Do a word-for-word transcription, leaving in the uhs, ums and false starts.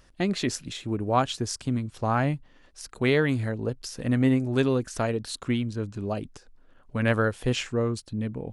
Anxiously, she would watch the skimming fly, squaring her lips and emitting little excited screams of delight whenever a fish rose to nibble.